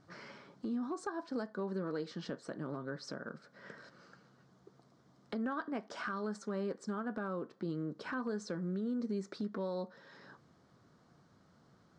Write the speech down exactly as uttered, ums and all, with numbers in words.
You also have to let go of the relationships that no longer serve. And not in a callous way. It's not about being callous or mean to these people.